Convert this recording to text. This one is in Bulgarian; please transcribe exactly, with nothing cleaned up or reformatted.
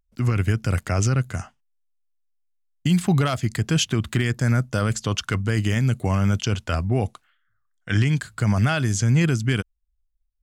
вървят ръка за ръка. Инфографиката ще откриете на tavex.bg наклонена черта блог. Линк към анализа ни, разбира